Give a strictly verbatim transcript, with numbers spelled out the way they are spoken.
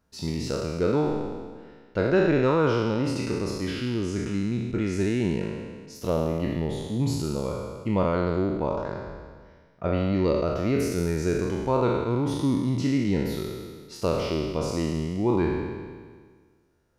семидесятых годов, тогда передовая журналистика поспешила заклеймить презрением странный гипноз умственного и морального упадка. Объявила ответственной за этот упадок русскую интеллигенцию, ставшую в последние годы